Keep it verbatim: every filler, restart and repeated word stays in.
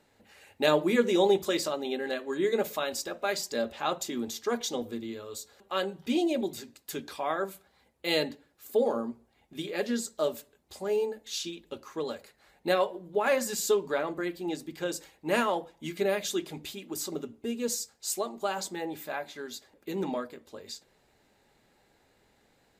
Now, we are the only place on the internet where you're going to find step-by-step how-to instructional videos on being able to, to carve and form the edges of plain sheet acrylic. Now, why is this so groundbreaking is because now you can actually compete with some of the biggest slump glass manufacturers in the marketplace.